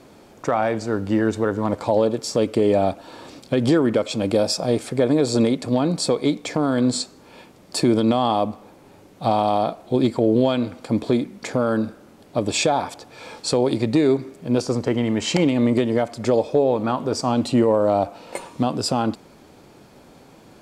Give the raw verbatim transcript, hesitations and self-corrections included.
drives or gears, whatever you want to call it. It's like a, uh, a gear reduction, I guess. I forget, I think this is an eight to one. So eight turns to the knob uh, will equal one complete turn of the shaft. So what you could do, and this doesn't take any machining, I mean, again, you have to drill a hole and mount this onto your, uh, mount this on